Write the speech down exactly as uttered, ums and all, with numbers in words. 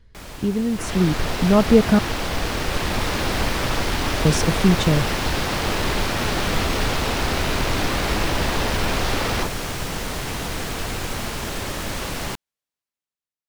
Even in sleep, not be a com- a feature.